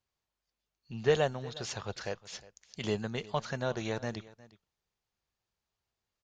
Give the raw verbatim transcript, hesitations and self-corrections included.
Dès l'annonce de sa retraite, il est nommé entraîneur des gardiens du club.